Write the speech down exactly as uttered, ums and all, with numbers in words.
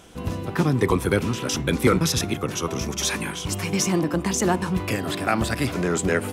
Acaban de concedernos la subvención. Vas a seguir con nosotros muchos años. Estoy deseando contárselo a Tom. ¿Que nos quedamos aquí?